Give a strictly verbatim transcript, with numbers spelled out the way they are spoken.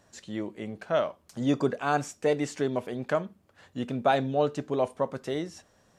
you incur. You could earn steady stream of income. You can buy multiple of properties.